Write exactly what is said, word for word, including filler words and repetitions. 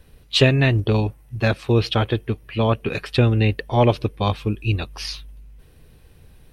Chen and Do therefore started to plot to exterminate all of the powerful eunuchs.